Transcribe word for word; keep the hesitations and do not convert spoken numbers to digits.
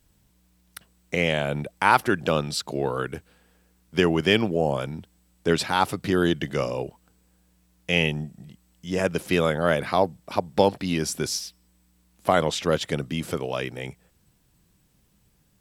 And after Dunn scored, they're within one. There's half a period to go. And you had the feeling, all right, how, how bumpy is this final stretch going to be for the Lightning?